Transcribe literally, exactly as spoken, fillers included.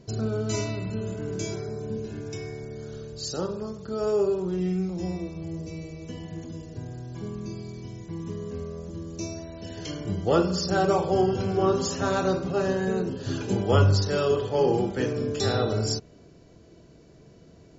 Some are going home. Once had a home, once had a plan, once held hope in callous